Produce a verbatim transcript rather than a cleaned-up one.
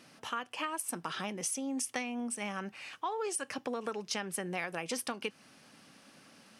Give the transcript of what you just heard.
podcasts, some behind the scenes things, and always a couple of little gems in there that I just don't get